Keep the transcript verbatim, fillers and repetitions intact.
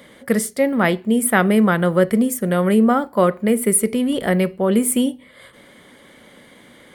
Christian વ્હાઇટની સામે માનવવધની સુનાવણીમાં કોર્ટને CCTV અને policy